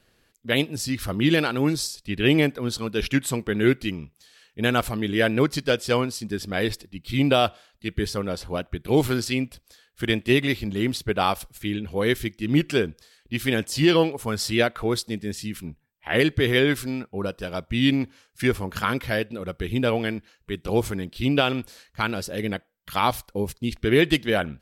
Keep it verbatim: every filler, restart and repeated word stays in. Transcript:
wenden sich Familien an uns, die dringend unsere Unterstützung benötigen. In einer familiären Notsituation sind es meist die Kinder, die besonders hart betroffen sind. Für den täglichen Lebensbedarf fehlen häufig die Mittel. Die Finanzierung von sehr kostenintensiven Heilbehelfen oder Therapien für von Krankheiten oder Behinderungen betroffenen Kindern kann aus eigener Kraft oft nicht bewältigt werden.